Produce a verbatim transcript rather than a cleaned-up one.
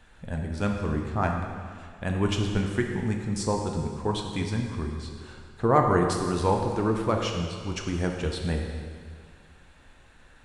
and exemplary kind, and which has been frequently consulted in the course of these inquiries, corroborates the result of the reflections which we have just made.